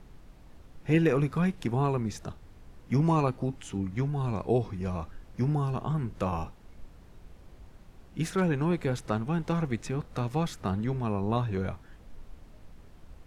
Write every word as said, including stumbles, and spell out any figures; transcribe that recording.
Heille oli kaikki valmista. Jumala kutsuu, Jumala ohjaa, Jumala antaa. Israelin oikeastaan vain tarvitsi ottaa vastaan Jumalan lahjoja.